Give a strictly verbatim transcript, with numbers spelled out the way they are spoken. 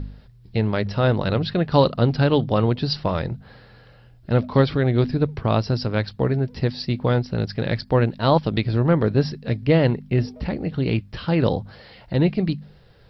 in my timeline. I'm just going to call it untitled one, which is fine. And of course we're going to go through the process of exporting the TIFF sequence, then it's going to export an alpha, because remember, this again is technically a title, and it can be